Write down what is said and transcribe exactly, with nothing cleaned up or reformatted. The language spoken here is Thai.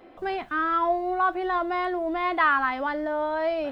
ไม่เอารอบที่แล้วแม่รู้แม่ด่าหลายวันเลย